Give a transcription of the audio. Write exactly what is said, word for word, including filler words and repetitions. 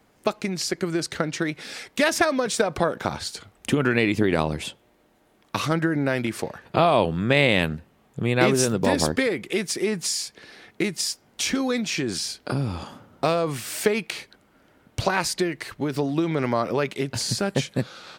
fucking sick of this country. Guess how much that part cost? two hundred eighty-three dollars. one hundred ninety-four dollars. Oh, man. I mean, I it's was in the ballpark. It's this big. It's, it's, it's two inches oh. of fake plastic with aluminum on it. Like, it's such